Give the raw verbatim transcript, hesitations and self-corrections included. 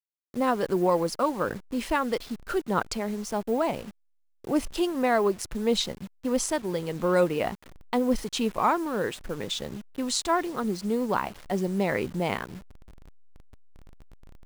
Now that the war was over, he found that he could not tear himself away. With King Merowig's permission, he was settling in Barodia, and with the Chief Armorer's permission, he was starting on his new life as a married man.